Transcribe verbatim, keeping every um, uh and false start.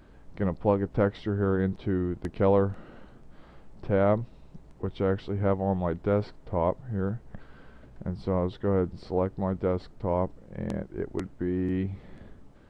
Gonna plug a texture here into the Keller tab, which I actually have on my desktop here. And so I'll just go ahead and select my desktop, and it would be